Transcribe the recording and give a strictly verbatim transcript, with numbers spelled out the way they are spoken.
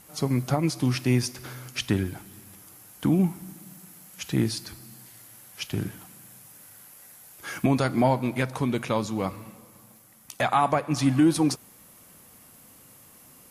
zum Tanz, du stehst still. Du stehst still. Montagmorgen Erdkunde-Klausur. Erarbeiten Sie Lösungs...